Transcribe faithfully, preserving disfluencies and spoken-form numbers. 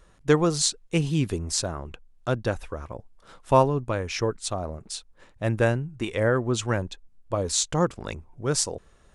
There was a heaving sound, a death rattle, followed by a short silence, and then the air was rent by a startling whistle.